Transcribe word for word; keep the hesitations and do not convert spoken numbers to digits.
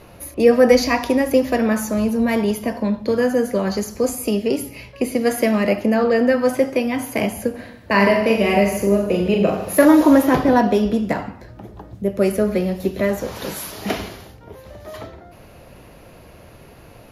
E eu vou deixar aqui nas informações uma lista com todas as lojas possíveis que, se você mora aqui na Holanda, você tem acesso para pegar a sua Baby Box. Então vamos começar pela Baby Dump. Depois eu venho aqui para as outras.